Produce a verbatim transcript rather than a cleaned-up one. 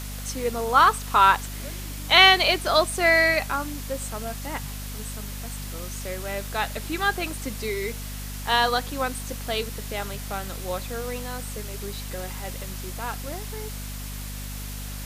to in the last part. And it's also um, the summer fair, the summer festival. So we've got a few more things to do. Uh, Lucky wants to play with the Family Fun water arena, so maybe we should go ahead and do that. Where is